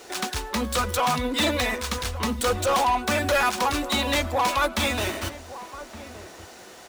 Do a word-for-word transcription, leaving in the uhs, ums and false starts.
Mtoto wa mjini, mtoto wa mpinde hapa mjini kwa makini.